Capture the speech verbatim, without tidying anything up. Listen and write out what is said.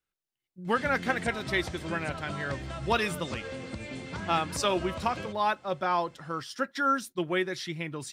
we're going to kind of cut to the chase because we're running out of time here. What is the lady? Um, so we've talked a lot about her strictures, the way that she handles